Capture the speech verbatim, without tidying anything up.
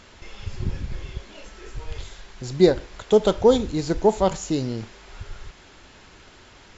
сбер кто такой языков арсений